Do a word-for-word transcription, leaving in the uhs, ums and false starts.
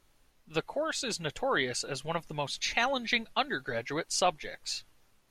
The course is notorious as one of the most challenging undergraduate subjects.